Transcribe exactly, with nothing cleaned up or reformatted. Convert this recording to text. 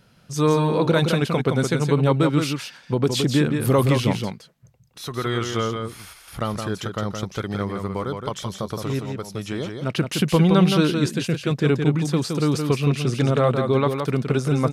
z ograniczonych kompetencjach, no bo miałby już wobec siebie wrogi rząd. Sugerujesz, że Francję czekają przedterminowe wybory, patrząc na to, co się obecnie dzieje? Znaczy, przypominam, że jesteśmy w Piątej Republice, ustroju stworzonym przez generała de Gaulle'a, w którym prezydent ma